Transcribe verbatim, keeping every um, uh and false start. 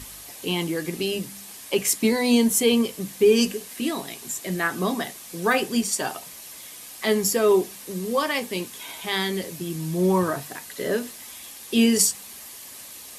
and you're going to be experiencing big feelings in that moment, rightly so. And so what I think can be more effective is